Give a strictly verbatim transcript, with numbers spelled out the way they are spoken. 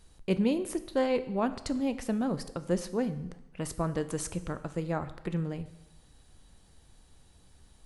"It means that they want to make the most of this wind," responded the skipper of the yacht grimly.